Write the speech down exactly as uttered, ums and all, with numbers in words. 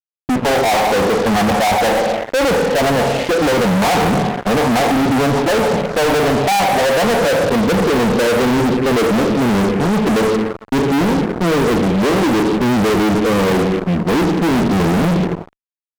people are focusing on the fact that it is spending a shitload of money and it might lead to inflation. So that in fact, while Democrats convicted and says they need to spend as much money as possible, if you feel as really as thing that is a wasting money,